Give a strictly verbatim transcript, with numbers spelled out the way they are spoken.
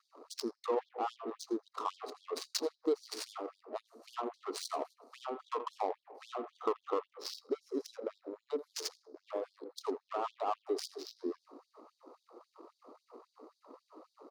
to go out into the cosmos to listen to and find yourself, find your call, find your purpose. This is a magnificent way to round out this history.